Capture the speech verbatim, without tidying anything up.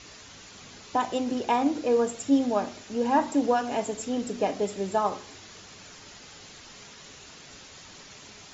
But in the end, it was teamwork. You have to work as a team to get this result.